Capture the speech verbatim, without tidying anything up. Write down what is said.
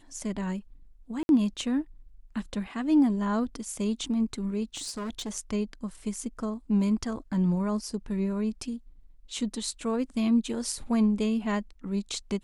said I. Why nature, after having allowed the Sagemen to reach such a state of physical, mental, and moral superiority, should destroy them just when they had reached the